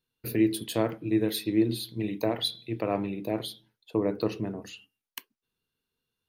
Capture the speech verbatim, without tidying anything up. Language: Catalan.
Ferits utjar líders civils, militars i paramilitars sobre actors menors.